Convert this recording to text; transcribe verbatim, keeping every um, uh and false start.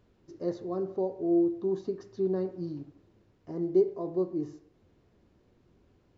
S one four O two six three nine E and date of birth is